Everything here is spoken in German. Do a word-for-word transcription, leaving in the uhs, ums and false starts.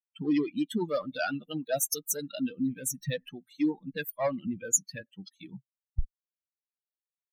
Toyo Ito war unter anderem Gastdozent an der Universität Tokio und der Frauen-Universität Tokio.